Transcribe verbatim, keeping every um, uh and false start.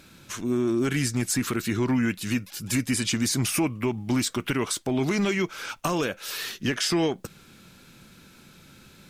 Різні цифри фігурують від дві тисячі вісімсот до близько трьох з половиною. Але якщо